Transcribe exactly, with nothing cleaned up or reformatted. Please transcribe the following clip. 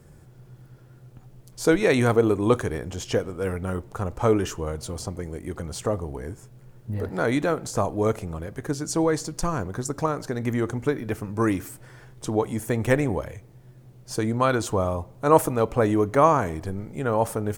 So yeah, you have a little look at it and just check that there are no kind of Polish words or something that you're going to struggle with. Yeah. But no, you don't start working on it because it's a waste of time, because the client's going to give you a completely different brief to what you think anyway. So you might as well, and often they'll play you a guide, and you know, often if